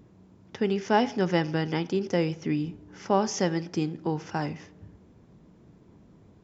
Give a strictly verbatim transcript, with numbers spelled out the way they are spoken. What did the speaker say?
twenty five November nineteen thirty three four seventeen O five